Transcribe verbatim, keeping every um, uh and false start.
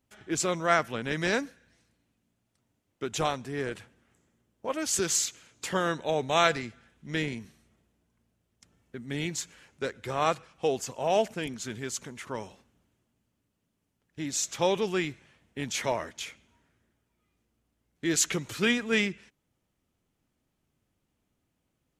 is unraveling. Amen? But John did. What does this term Almighty mean? It means that God holds all things in His control. He's totally in charge. He is completely